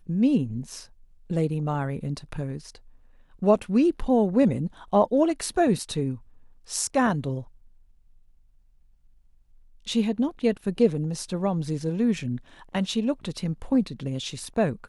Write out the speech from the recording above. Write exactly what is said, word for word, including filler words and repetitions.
Means, Lady Myrie interposed, what we poor women are all exposed to, scandal. She had not yet forgiven Mister Romsey's allusion, and she looked at him pointedly as she spoke.